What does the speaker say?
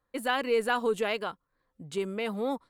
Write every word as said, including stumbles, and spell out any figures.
ریزہ ریزہ ہو جائے گا۔ جم میں ہوں